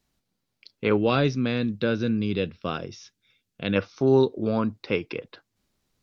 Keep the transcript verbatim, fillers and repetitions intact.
A wise man doesn't need advice, and a fool won't take it.